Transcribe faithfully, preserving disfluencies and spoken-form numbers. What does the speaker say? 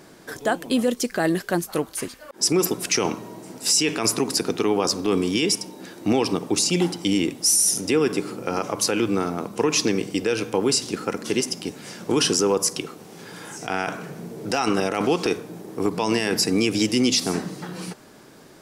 так и вертикальных конструкций. Смысл в чем? Все конструкции, которые у вас в доме есть, можно усилить и сделать их абсолютно прочными и даже повысить их характеристики выше заводских. Данные работы выполняются не в единичном